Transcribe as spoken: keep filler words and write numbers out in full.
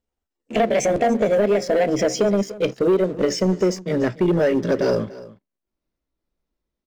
Representantes de varias organizaciones estuvieron presentes en la firma del tratado.